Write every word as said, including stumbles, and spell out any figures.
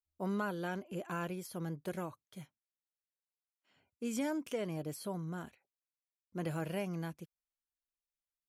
och Mallan är arg som en drake. Egentligen är det sommar, men det har regnat i